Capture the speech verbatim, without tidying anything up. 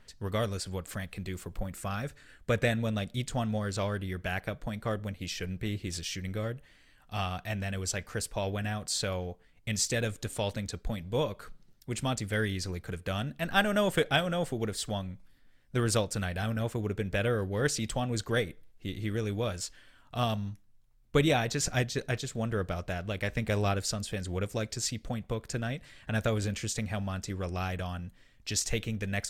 regardless of what Frank can do for point five. But then when like E'Twaun Moore is already your backup point guard when he shouldn't be, he's a shooting guard. Uh, and then it was like Chris Paul went out. So instead of defaulting to point book, which Monty very easily could have done, and I don't know if it, I don't know if it would have swung the result tonight. I don't know if it would have been better or worse. E'Twaun was great. He he really was. Um, but yeah, I just I just I just wonder about that. Like I think a lot of Suns fans would have liked to see point book tonight, and I thought it was interesting how Monty relied on just taking the next